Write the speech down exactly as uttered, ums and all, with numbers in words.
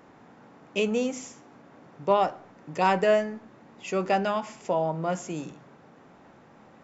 Anice bought Garden Stroganoff For Mercy